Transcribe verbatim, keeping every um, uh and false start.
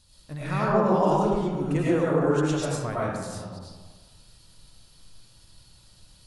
And how will all the people who give their orders justify themselves?